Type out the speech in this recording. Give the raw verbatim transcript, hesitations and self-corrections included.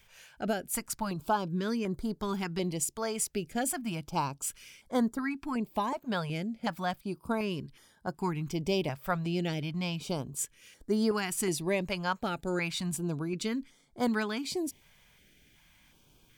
About six point five million people have been displaced because of the attacks, and three point five million have left Ukraine, according to data from the United Nations. The U S is ramping up operations in the region, and relations